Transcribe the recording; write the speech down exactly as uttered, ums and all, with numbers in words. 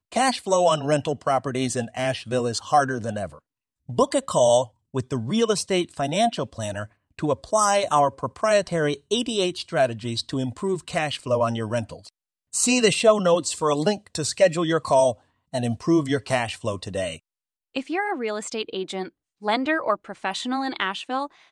Cash flow on rental properties in Asheville is harder than ever. Book a call with the Real Estate Financial Planner to apply our proprietary eighty-eight strategies to improve cash flow on your rentals. See the show notes for a link to schedule your call and improve your cash flow today. If you're a real estate agent, lender, or professional in Asheville,